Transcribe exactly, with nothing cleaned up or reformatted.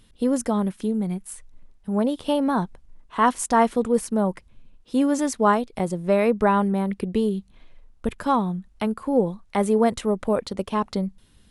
He was gone a few minutes, and when he came up, half stifled with smoke, he was as white as a very brown man could be, but calm and cool as he went to report to the captain.